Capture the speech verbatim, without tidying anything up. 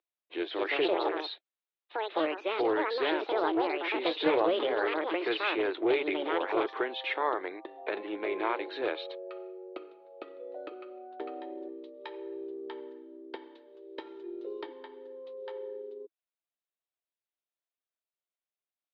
Just or she wants. For example, for example still unmarried, she's still unmarried because she is waiting for her Prince Charming, and he may not exist.